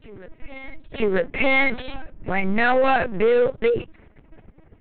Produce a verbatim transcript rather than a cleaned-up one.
to repent, to repent when Noah built the